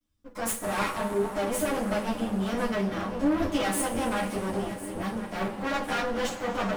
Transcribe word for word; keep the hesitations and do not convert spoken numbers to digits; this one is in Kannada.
ಅದಕ್ಕೋಸ್ಕರ ಅವರು ಪರಿಸರದ ಬಗೆಗೆ ನಿಯಮಗಳನ್ನ ಪೂರ್ತಿ ಅಸಡ್ಡೆ ಮಾಡ್ತಿರೋದು ನಂಗೆ ತಡ್ಕೊಳಕ್ಕಾಗದಷ್ಟು ಕೋಪ